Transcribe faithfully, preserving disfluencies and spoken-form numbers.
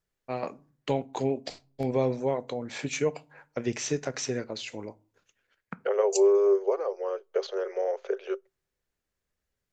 Ah, donc, on, on va voir dans le futur avec cette accélération-là. Alors euh, voilà, moi personnellement, en fait, je